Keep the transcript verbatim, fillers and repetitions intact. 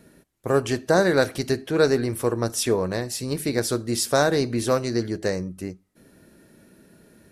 Progettare l'architettura dell'informazione significa soddisfare i bisogni degli utenti.